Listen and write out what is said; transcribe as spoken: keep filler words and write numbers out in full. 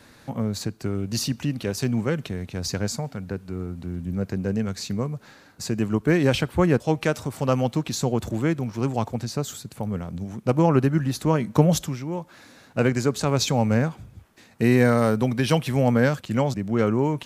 Euh, cette euh, discipline qui est assez nouvelle, qui est, qui est assez récente, elle date de, de, d'une vingtaine d'années maximum, s'est développée. Et à chaque fois, il y a trois ou quatre fondamentaux qui sont retrouvés. Donc je voudrais vous raconter ça sous cette forme-là. Donc, d'abord, le début de l'histoire, il commence toujours avec des observations en mer. Et euh, donc des gens qui vont en mer, qui lancent des bouées à l'eau,